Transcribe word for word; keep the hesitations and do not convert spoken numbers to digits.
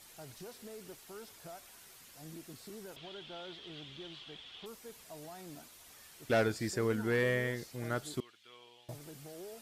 I've just made the first cut, and you can see that what it does is it gives the perfect alignment. Claro, si se vuelve un absurdo